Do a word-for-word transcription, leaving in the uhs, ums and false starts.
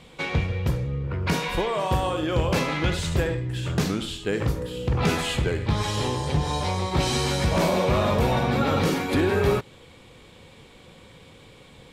For all your mistakes, mistakes, mistakes. All I wanna do